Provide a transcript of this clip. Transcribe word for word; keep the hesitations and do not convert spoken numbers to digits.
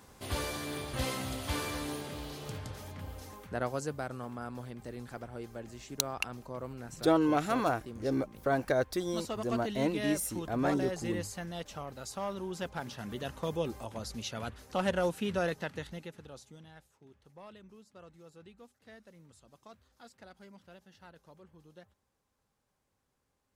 در آغاز برنامه مهمترین خبرهای ورزشی را همکارم نصرت جان محمد فرانکاتوی مسابقات لیگ فوتبال زیر سن چهارده سال روز پنجشنبه در کابل آغاز می شود. طاهر رؤوفی دایرکتور تکنیک فدراسیون فوتبال امروز به رادیو آزادی گفت که در این مسابقات از کلب‌های مختلف شهر کابل حدود